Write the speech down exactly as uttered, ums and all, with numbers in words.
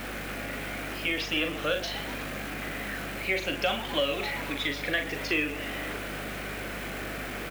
Here's the input. Here's the dump load, which is connected to